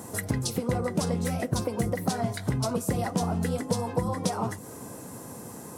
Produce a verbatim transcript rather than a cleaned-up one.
You think we're apologetic? I think we're defiant. Mommy say I gotta be a go, go getter.